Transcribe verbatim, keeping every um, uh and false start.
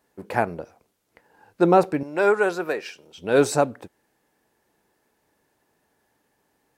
of candour. There must be no reservations, no subterfuge.